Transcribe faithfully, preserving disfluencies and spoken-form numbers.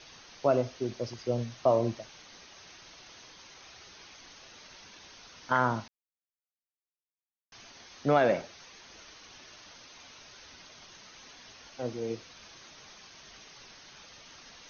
¿Cuál es tu posición favorita? Ah, nueve. Ok.